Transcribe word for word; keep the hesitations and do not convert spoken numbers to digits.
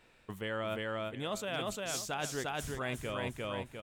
Rivera, Rivera, and you also have, you also have Cedric, Cedric Franco, Franco,